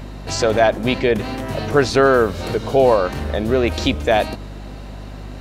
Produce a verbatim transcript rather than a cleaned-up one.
so that we could preserve the core and really keep that